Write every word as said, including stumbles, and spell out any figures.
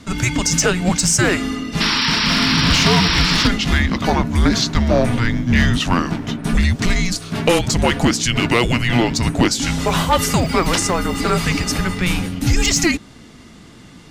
The people to tell you what to say. The show is essentially a kind of less demanding news round. Will you please answer my question about whether you'll answer the question? Well, I've thought about my sign-off and I think it's going to be... You just